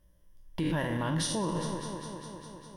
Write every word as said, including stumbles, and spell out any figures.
Departementsråd